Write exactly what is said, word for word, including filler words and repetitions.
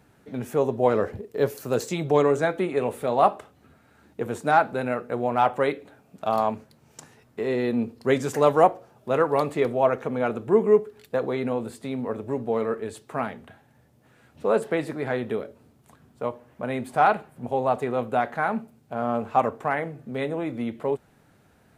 and fill the boiler. If the steam boiler is empty, it'll fill up. If it's not, then it won't operate. Um, and raise this lever up, let it run till you have water coming out of the brew group. That way you know the steam or the brew boiler is primed. So that's basically how you do it. So my name's Todd from Whole Latte Love dot com. Uh, how to prime manually the Pro